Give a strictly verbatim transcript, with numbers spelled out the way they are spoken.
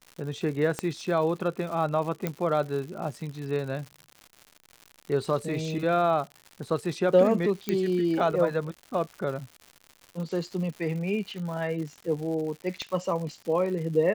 Eu não cheguei a assistir a outra, tem- a nova temporada, assim dizer, né? Eu só assisti Sim. a, eu só assisti a primeira Tanto que tinha que ficado, mas eu é muito top, cara. não sei se tu me permite, mas eu vou ter que te passar um spoiler dela.